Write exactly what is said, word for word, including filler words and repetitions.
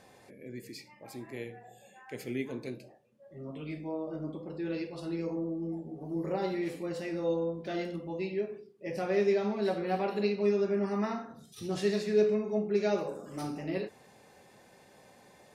es difícil. Así que, que feliz y contento. En otro equipo, en otros partidos el equipo ha salido como un, como un rayo y después se ha ido cayendo un poquillo. Esta vez, digamos, en la primera parte el equipo ha ido de menos a más. No sé si ha sido después muy complicado mantener